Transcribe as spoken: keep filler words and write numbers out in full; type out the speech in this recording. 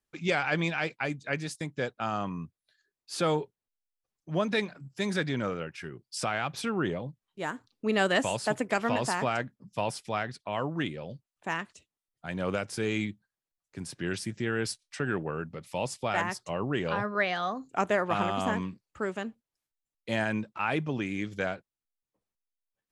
but yeah, I mean, I, I, I just think that, um, so one thing, things I do know that are true. Psyops are real. Yeah, we know this. False, that's a government false fact. Flag, false flags are real. Fact. I know that's a conspiracy theorist trigger word, but false flags fact. are real. Are real. Are they one hundred percent um, proven? And I believe that